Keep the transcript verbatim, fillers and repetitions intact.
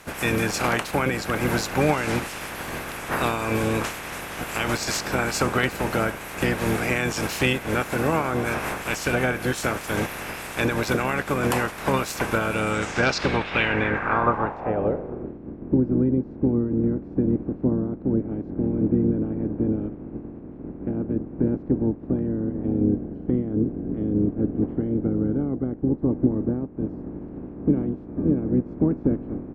in his high twenties when he was born. Um, I was just kind of so grateful God gave him hands and feet and nothing wrong that I said I got to do something. And there was an article in the New York Post about a basketball player named Oliver Taylor, who was a leading scorer in New York City for Far Rockaway High School, and being that I had been a avid basketball player and fan and had been trained by Red Auerbach, we'll talk more about this. You know, I, you know, I read sports section.